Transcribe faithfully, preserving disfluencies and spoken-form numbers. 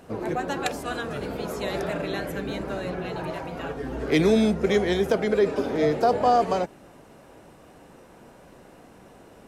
¿A cuántas personas beneficia este relanzamiento del Pleno Ibirá-Pitá? En, un, en esta primera etapa van a